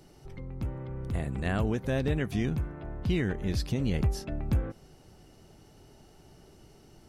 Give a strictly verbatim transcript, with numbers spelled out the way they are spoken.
And now with that interview, here is Ken Yates.